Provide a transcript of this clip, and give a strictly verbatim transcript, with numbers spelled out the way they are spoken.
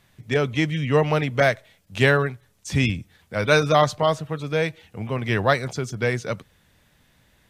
They'll give you your money back guaranteed. Now, that is our sponsor for today, and we're going to get right into today's episode.